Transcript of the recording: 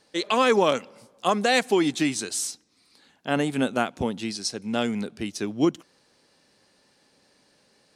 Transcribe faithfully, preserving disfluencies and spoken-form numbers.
I won't. I'm there for you, Jesus. And even at that point, Jesus had known that Peter would.